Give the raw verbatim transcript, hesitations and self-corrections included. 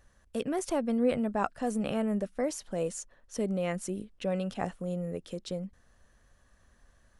"It must have been written about Cousin Anne in the first place," said Nancy, joining Kathleen in the kitchen.